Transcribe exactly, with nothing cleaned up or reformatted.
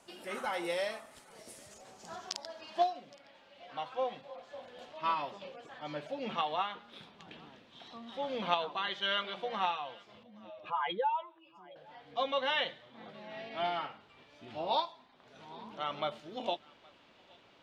幾大嘢？蜂，蜜蜂，猴係咪蜂猴啊？蜂猴拜相嘅蜂猴。諧音 ，O 唔 OK？啊，鶴啊唔係虎鶴。